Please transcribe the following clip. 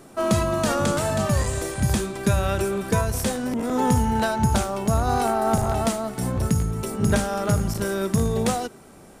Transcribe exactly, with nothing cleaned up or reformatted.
Suka duka senyum dan tawa dalam sebuah